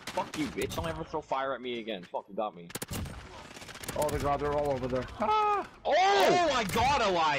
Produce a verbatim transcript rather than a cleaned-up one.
Fuck you, bitch. Don't ever throw fire at me again. Fuck, you got me. Oh my god, they're all over there. Ah! Oh, I got a lie.